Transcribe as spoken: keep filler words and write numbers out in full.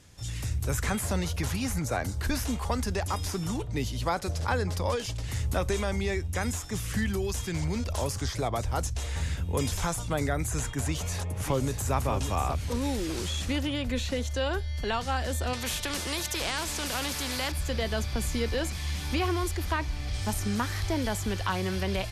Das kann's doch nicht gewesen sein. Küssen konnte der absolut nicht. Ich war total enttäuscht, nachdem er mir ganz gefühllos den Mund ausgeschlabbert hat und fast mein ganzes Gesicht voll mit Sabber war. Uh, schwierige Geschichte. Laura ist aber bestimmt nicht die erste und auch nicht die letzte, der das passiert ist. Wir haben uns gefragt, was macht denn das mit einem, wenn der